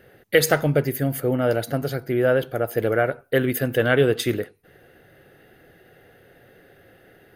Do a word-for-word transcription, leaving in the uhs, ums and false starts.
Esta competición fue una de las tantas actividades para celebrar el Bicentenario de Chile.